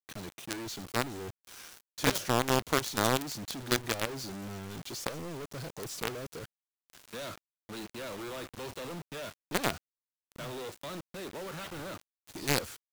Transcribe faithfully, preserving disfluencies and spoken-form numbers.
kind of curious and funny. They're two yeah. strong little personalities and two good guys, and uh, just thought, oh, what the heck, let's throw it out there. Yeah, we, yeah, we like both of them. Yeah, yeah. Have a little fun. Hey, what would happen now? Yeah,